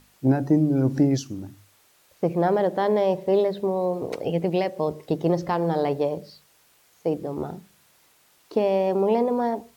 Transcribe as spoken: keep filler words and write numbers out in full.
να την υλοποιήσουμε. Συχνά με ρωτάνε οι φίλες μου, γιατί βλέπω ότι και εκείνες κάνουν αλλαγές σύντομα. Και μου λένε, μα